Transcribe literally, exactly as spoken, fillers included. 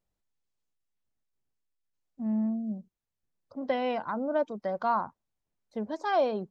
음, 근데 아무래도 내가 지금 회사에